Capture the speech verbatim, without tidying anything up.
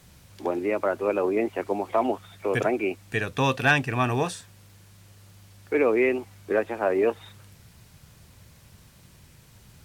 Buen día para toda la audiencia. ¿Cómo estamos? ¿Todo pero, tranqui? Pero todo tranqui, hermano. ¿Vos? Pero bien, gracias a Dios.